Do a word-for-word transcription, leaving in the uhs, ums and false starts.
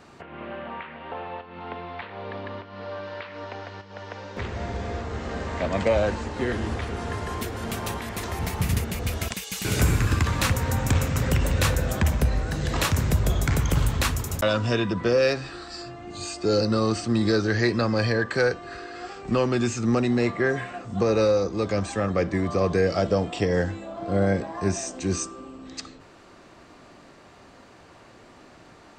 Got my badge, security. Alright, I'm headed to bed. Just uh, know some of you guys are hating on my haircut. Normally this is a money maker, but uh, look, I'm surrounded by dudes all day. I don't care. Alright, it's just